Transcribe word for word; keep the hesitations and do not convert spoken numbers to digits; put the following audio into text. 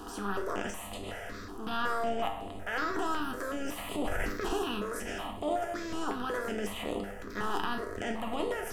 surface. Now, out of those four things, only one of them is true. Uh, and, and the one that's